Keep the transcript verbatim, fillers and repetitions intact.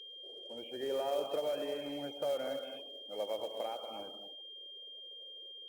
Quando eu cheguei lá, eu trabalhei num restaurante, eu lavava prato, mas